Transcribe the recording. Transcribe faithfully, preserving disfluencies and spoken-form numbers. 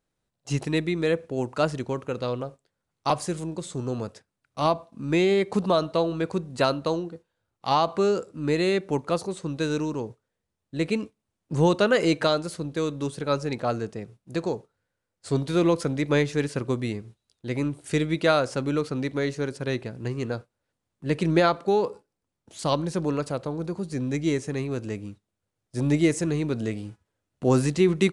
जितने भी मेरे पॉडकास्ट रिकॉर्ड करता हूँ ना, आप सिर्फ उनको सुनो मत। आप मैं खुद मानता हूँ, मैं खुद जानता हूँ कि आप मेरे पॉडकास्ट को सुनते ज़रूर हो, लेकिन वो होता ना एक कान से सुनते हो दूसरे कान से निकाल देते हैं। देखो, सुनते तो लोग संदीप माहेश्वरी सर को भी हैं, लेकिन फिर भी क्या सभी लोग संदीप माहेश्वरी सर है क्या? नहीं है ना। लेकिन मैं आपको सामने से बोलना चाहता हूँ कि देखो, ज़िंदगी ऐसे नहीं बदलेगी, ज़िंदगी ऐसे नहीं बदलेगी। पॉजिटिविटी